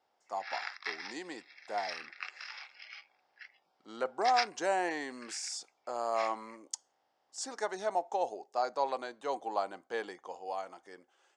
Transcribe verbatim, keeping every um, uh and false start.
tapahtuu. Nimittäin LeBron James, ähm, sillä kävi hieman kohu, tai tollanen jonkunlainen pelikohu ainakin,